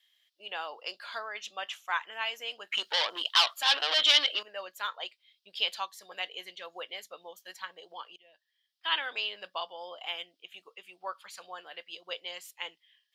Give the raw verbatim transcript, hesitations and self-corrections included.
you know, encourage much fraternizing with people on the outside of the religion, even though it's not like you can't talk to someone that isn't Jehovah's Witness, but most of the time they want you to kind of remain in the bubble, and if you if you work for someone, let it be a witness. And